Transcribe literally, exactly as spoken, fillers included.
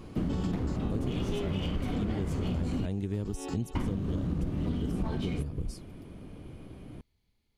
Heute ist es eine Krise des Kleingewerbes, insbesondere des Baugewerbes.